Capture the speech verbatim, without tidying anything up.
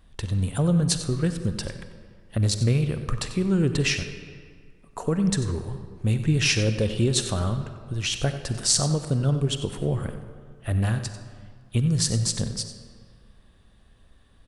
did in the elements of arithmetic, and has made a particular addition, according to rule, may be assured that he has found with respect to the sum of the numbers before him, and that, in this instance,